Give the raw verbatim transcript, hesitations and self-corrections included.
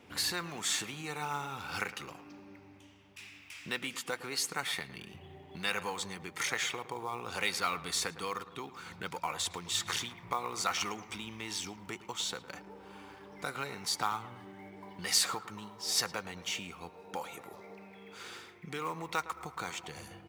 Tak se mu svírá hrdlo. Nebýt tak vystrašený, nervózně by přešlapoval, hryzal by se do rtu, nebo alespoň skřípal zažloutlými zuby o sebe. Takhle jen stál, neschopný sebe menšího pohybu. Bylo mu tak pokaždé,